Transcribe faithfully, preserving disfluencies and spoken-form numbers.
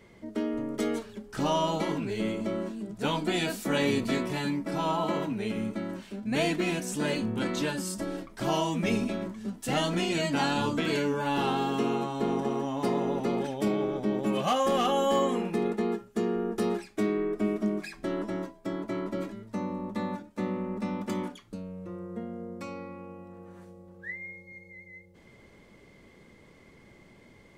Call me, don't be afraid, you can call me. Maybe it's late, but just call me. Tell me and I'll be around.